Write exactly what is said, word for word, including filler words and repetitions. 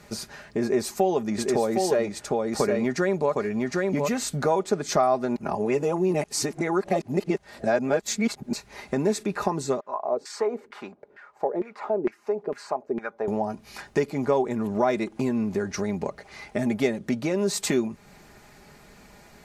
is, is full of these toys. Full say, of these toys. Put say, it in your dream book. Put it in your dream you book. You just go to the child and now where they we sit there that much, and this becomes a, a safe keep. For any time they think of something that they want, they can go and write it in their dream book. And again, it begins to